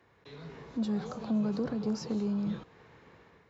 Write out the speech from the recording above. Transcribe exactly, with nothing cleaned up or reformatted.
джой в каком году родился ленин